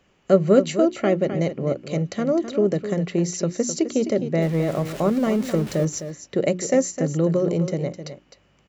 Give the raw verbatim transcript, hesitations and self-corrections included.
A virtual private network can tunnel through the country's sophisticated barrier of online filters to access the global internet.